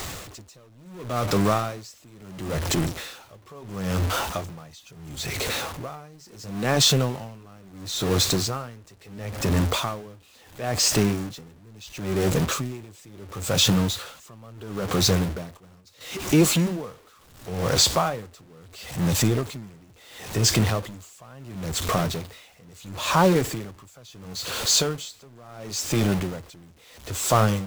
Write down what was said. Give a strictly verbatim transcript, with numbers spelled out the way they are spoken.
to tell you about the Rise Theater Directory, a program of Maestro Music. Rise is a national online resource designed to connect and empower backstage and administrative and creative theater professionals from underrepresented backgrounds. If you work or aspire to work in the theater community, this can help you find your next project. And if you hire theater professionals, search the Rise Theater Directory to find